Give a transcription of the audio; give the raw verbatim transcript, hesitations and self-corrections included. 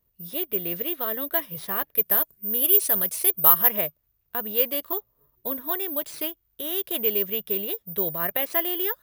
ये डिलीवरी वालों का हिसाब किताब मेरी समझ से बाहर है। अब ये देखो, उन्होंने मुझसे एक ही डिलीवरी के लिए दो बार पैसा ले लिया।